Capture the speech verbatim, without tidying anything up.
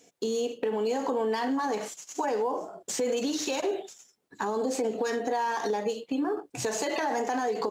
y premunido con un arma de fuego, se dirige a donde se encuentra la víctima, se acerca a la ventana del